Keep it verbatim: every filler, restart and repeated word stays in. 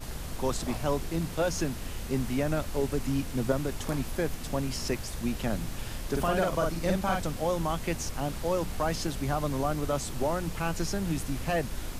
of course, to be held in person in Vienna over the November twenty-fifth, twenty-sixth weekend. To find out about the impact on oil markets and oil prices, we have on the line with us Warren Patterson, who's the head